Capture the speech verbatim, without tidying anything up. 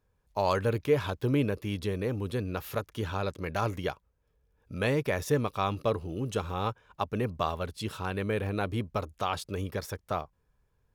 Order کے حتمی نتیجے نے مجھے نفرت کی حالت میں ڈال دیا۔ میں ایک ایسے مقام پر ہوں جہاں اپنے باورچی خانے میں رہنا بھی برداشت نہیں کر سکتا۔